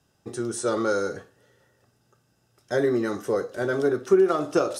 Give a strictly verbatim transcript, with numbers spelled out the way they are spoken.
into some uh, aluminum foil, and I'm going to put it on top.